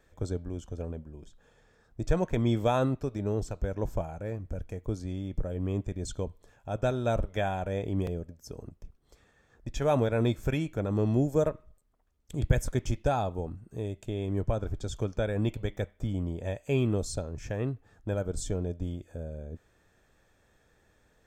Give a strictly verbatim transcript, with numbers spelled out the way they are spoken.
cos'è blues, cosa non è blues. Diciamo che mi vanto di non saperlo fare, perché così probabilmente riesco ad allargare i miei orizzonti. Dicevamo, erano i Free con I'm a Mover. Il pezzo che citavo e che mio padre fece ascoltare a Nick Beccattini è Ain't No Sunshine, nella versione di... Eh,